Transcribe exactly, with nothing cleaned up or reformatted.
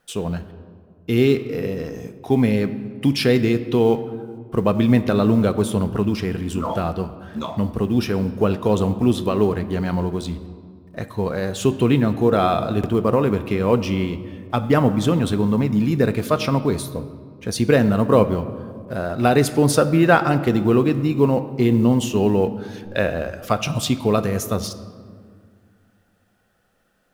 Persone. E, ehm, come tu ci hai detto, probabilmente alla lunga questo non produce il No, risultato, no. non produce un qualcosa, un plusvalore, chiamiamolo così. Ecco, ehm, sottolineo ancora le tue parole perché oggi abbiamo bisogno, secondo me, di leader che facciano questo, cioè si prendano proprio, ehm, la responsabilità anche di quello che dicono e non solo, ehm, facciano sì con la testa s